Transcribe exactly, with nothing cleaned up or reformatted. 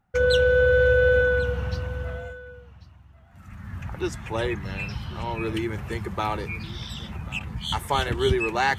I just play, man. I don't really even think about it. I find it really relaxing.